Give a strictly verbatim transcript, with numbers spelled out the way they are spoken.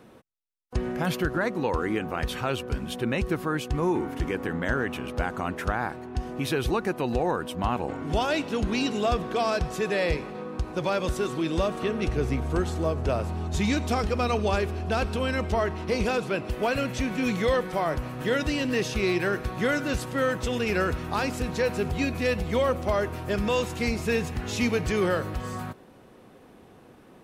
Pastor Greg Laurie invites husbands to make the first move to get their marriages back on track. He says, look at the Lord's model. Why do we love God today? The Bible says we love Him because He first loved us. So you talk about a wife not doing her part. Hey, husband, why don't you do your part? You're the initiator. You're the spiritual leader. I suggest if you did your part, in most cases, she would do hers.